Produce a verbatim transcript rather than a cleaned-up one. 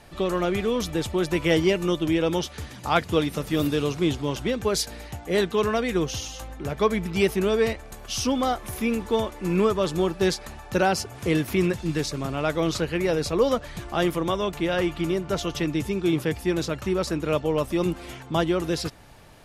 Coronavirus, después de que ayer no tuviéramos actualización de los mismos. Bien, pues el coronavirus, la covid diecinueve, suma cinco nuevas muertes tras el fin de semana. La Consejería de Salud ha informado que hay quinientas ochenta y cinco infecciones activas entre la población mayor de sesenta